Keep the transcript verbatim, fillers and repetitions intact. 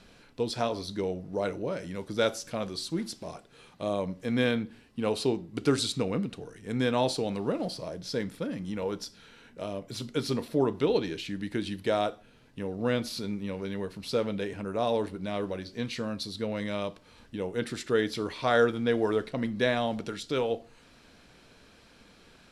those houses go right away, you know, because that's kind of the sweet spot. Um, and then, you know, so, but there's just no inventory. And then also on the rental side, same thing, you know, it's, uh, it's, it's an affordability issue because you've got, you know, rents and, you know, anywhere from seven to eight hundred dollars, but now everybody's insurance is going up, you know, interest rates are higher than they were. They're coming down, but they're still,